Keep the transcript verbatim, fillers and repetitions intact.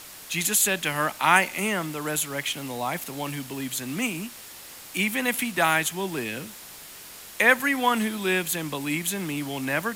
Jesus said to her, I am the resurrection and the life. The one who believes in me, even if he dies, will live. Everyone who lives and believes in me will never